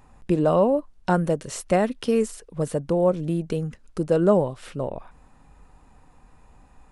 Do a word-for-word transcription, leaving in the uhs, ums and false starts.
Below, under the staircase, was a door leading to the lower floor.